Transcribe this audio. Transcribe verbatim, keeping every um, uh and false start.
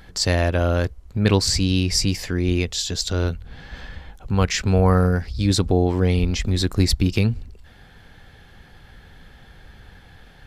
It's at uh, middle C, C three. It's just a, a much more usable range, musically speaking.